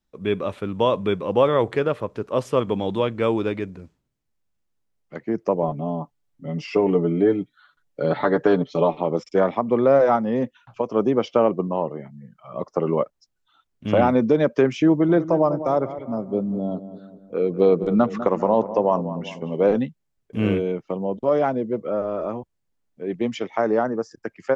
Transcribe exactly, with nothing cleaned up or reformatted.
بيبقى في الب... بيبقى بره وكده، فبتتأثر بموضوع الجو ده جدا. اكيد طبعا اه. يعني الشغل بالليل آه، حاجه تاني بصراحه، بس يعني الحمد لله يعني ايه الفتره دي بشتغل بالنهار يعني اكتر الوقت. امم. فيعني الدنيا بتمشي، وبالليل طبعا انت عارف احنا بن آه، ب- بننام في كرفانات طبعا مش في مباني. امم. آه، فالموضوع يعني بيبقى اهو بيمشي الحال يعني، بس التكييفات